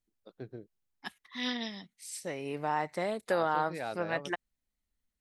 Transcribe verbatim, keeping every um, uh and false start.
सही बात है, तो आंसर से आप याद आया, मतलब।